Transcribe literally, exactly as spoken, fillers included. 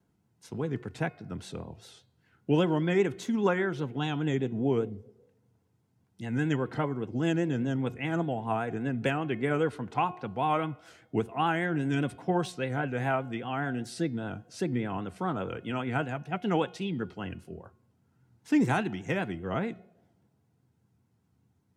It's the way they protected themselves. Well, they were made of two layers of laminated wood, and then they were covered with linen and then with animal hide and then bound together from top to bottom with iron. And then, of course, they had to have the iron insignia, insignia on the front of it. You know, you had to have, have to know what team you're playing for. Things had to be heavy, right?